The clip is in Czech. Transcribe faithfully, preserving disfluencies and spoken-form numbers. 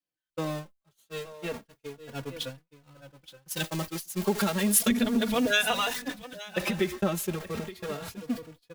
to asi je taky teda dobře. dobře. Asi nepamatuju, jestli jsem koukala na Instagram nebo ne, ale taky bych to asi doporučila.